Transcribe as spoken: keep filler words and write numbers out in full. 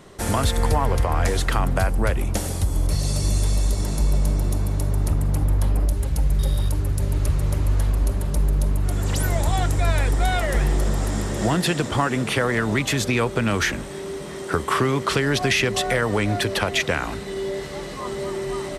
must qualify as combat ready. Once a departing carrier reaches the open ocean, her crew clears the ship's air wing to touchdown.